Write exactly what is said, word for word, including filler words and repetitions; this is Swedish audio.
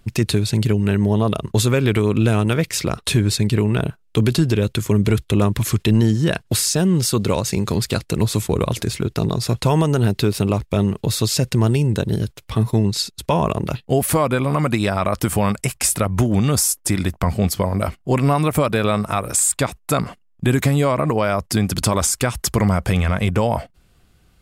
till tusen kronor i månaden och så väljer du att löneväxla tusen kronor, då betyder det att du får en bruttolön på fyrtionio och sen så dras inkomstskatten och så får du allt i slutändan. Så tar man den här tusenlappen och så sätter man in den i ett pensionssparande. Och fördelarna med det är att du får en extra bonus till ditt pensionssparande. Och den andra fördelen är skatten. Det du kan göra då är att du inte betalar skatt på de här pengarna idag.